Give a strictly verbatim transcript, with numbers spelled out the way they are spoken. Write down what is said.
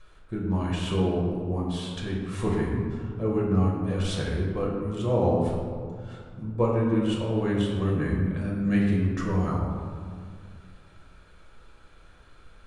Could my soul once take footing, I would not essay, but resolve. But it is always learning and making trial.